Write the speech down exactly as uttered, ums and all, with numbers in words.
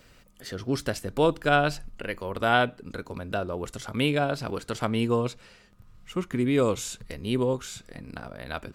Si os gusta este podcast, recordad, recomendadlo a vuestras amigas, a vuestros amigos. Suscribíos en iVoox, en, en Apple